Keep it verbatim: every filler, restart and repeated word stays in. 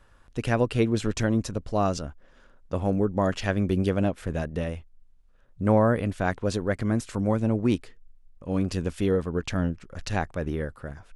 The cavalcade was returning to the plaza, the homeward march having been given up for that day. Nor, in fact, was it recommenced for more than a week, owing to the fear of a return attack by the aircraft.